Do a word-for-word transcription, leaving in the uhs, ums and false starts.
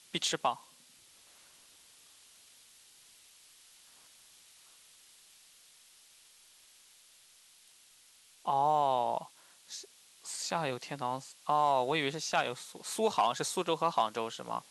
必吃饱。哦，是下有天堂。哦，我以为是下有苏苏杭，是苏州和杭州是吗？